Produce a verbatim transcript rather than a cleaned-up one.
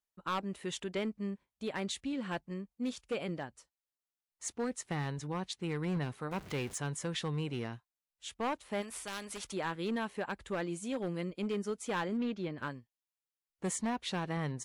Abend für Studenten, die ein Spiel hatten, nicht geändert. Sports fans watched the arena for updates on social media. Sportfans sahen sich die Arena für Aktualisierungen in den sozialen Medien an. The snapshot ends,